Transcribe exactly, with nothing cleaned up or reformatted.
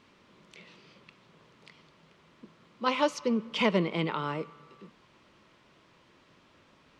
My husband Kevin and I